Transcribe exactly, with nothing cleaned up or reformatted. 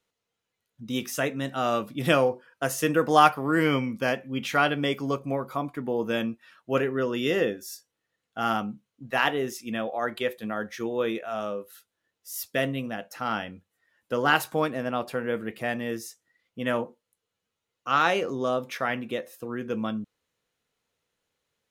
the excitement of, you know, a cinder block room that we try to make look more comfortable than what it really is. Um, that is, you know, our gift and our joy of spending that time. The last point, and then I'll turn it over to Ken, is, you know, I love trying to get through the mundane.